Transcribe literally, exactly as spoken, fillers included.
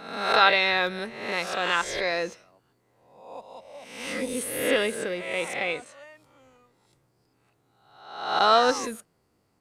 Got him. Nice one, Astros. You silly, silly face, face. Oh, she's